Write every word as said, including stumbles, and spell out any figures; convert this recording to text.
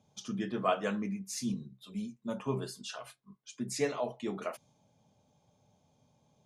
studierte Vadian Medizin sowie Naturwissenschaften, speziell auch Geographie.